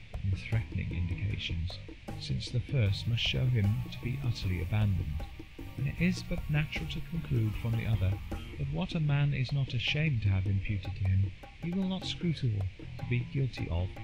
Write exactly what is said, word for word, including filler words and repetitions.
and threatening indications, since the first must show him to be utterly abandoned, and it is but natural to conclude from the other that what a man is not ashamed to have imputed to him, he will not scruple to be guilty of